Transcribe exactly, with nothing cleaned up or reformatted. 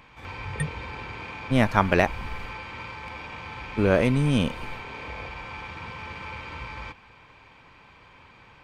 เนี่ยทำไปแล้วเหลือไอ้นี่